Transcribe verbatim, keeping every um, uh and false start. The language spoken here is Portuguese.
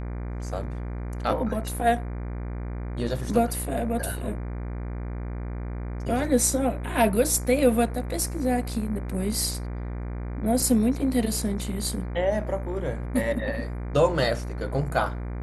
sabe. Pô, Rapaz. boto fé, E eu já fiz boto fé, boto fé. Olha só. Ah, gostei. Eu vou até pesquisar aqui depois. Nossa, muito interessante isso. É, procura. É doméstica, com K.